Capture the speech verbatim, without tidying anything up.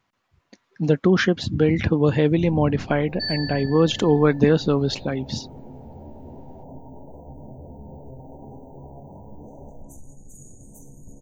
The two ships built were heavily modified and diverged over their service lives.